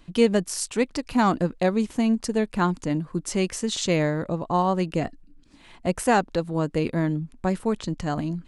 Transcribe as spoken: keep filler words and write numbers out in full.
give a strict account of everything to their captain, who takes his share of all they get, except of what they earn by fortune-telling.